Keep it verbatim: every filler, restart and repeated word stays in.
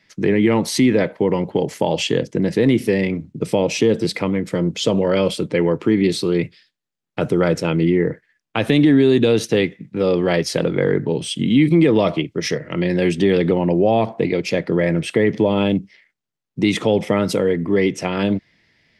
You know, you don't see that quote unquote fall shift. And if anything, the fall shift is coming from somewhere else that they were previously at the right time of year. I think it really does take the right set of variables. You, you can get lucky for sure. I mean, there's deer that go on a walk, they go check a random scrape line. These cold fronts are a great time